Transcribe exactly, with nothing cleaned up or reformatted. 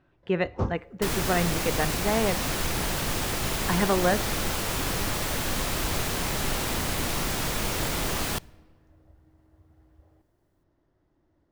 give it, like, this is what I need to get done today. It's, I have a list.